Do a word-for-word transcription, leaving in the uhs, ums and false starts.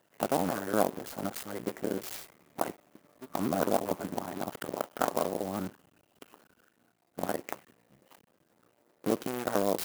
I don't want to reroll this, honestly, because, like, I'm not relevant enough to let that level one. Like, looking at our rolls